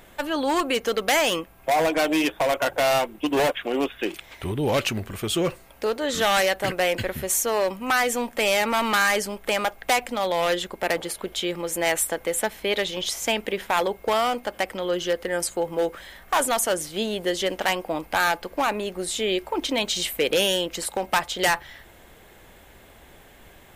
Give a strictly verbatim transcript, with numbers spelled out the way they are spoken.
Flávio Lube, tudo bem? Fala, Gabi, fala, Cacá, tudo ótimo, e você? Tudo ótimo, professor. Tudo jóia também, professor. Mais um tema, mais um tema tecnológico para discutirmos nesta terça-feira. A gente sempre fala o quanto a tecnologia transformou as nossas vidas, de entrar em contato com amigos de continentes diferentes, compartilhar